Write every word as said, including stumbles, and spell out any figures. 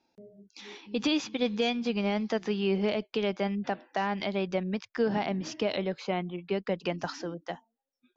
Ити испирдиэн дьиҥинэн татыйыыһы эккирэтэн таптаан эрэйдэммит кыыһа эмискэ өлөксөөндүргэ кэргэн тахсыбыта